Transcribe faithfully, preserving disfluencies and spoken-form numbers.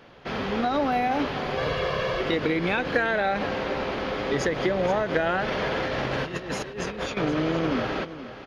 Não é. Quebrei minha cara. Esse aqui é um H dezesseis vinte e um.